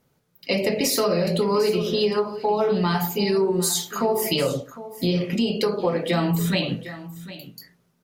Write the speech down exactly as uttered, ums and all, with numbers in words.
Este episodio estuvo dirigido por Matthew Schofield y escrito por John Frink.